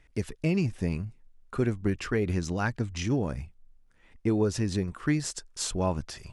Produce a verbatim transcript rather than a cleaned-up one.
If anything could have betrayed his lack of joy, it was his increased suavity.